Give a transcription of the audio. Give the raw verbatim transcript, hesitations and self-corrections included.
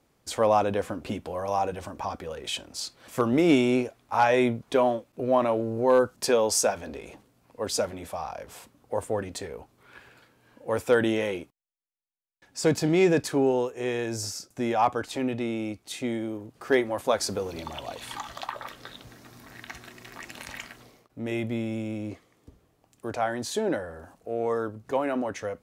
for a lot of different people or a lot of different populations. For me, I don't want to work till seventy or seventy-five or forty-two or thirty-eight. So to me, the tool is the opportunity to create more flexibility in my life. Maybe retiring sooner or going on more trips.